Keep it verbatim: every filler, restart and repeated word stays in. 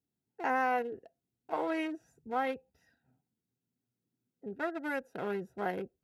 And always liked invertebrates, always liked